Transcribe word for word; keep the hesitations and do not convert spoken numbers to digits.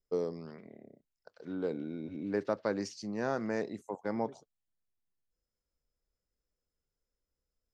euh, le- l'État palestinien, mais il faut vraiment